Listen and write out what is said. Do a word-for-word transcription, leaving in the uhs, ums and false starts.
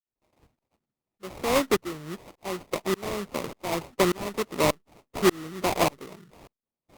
The show begins as the announcer starts the Magic Word cueing the audience.